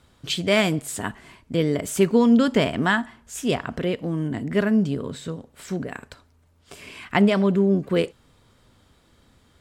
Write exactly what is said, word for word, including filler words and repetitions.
Coincidenza del secondo tema si apre un grandioso fugato. Andiamo dunque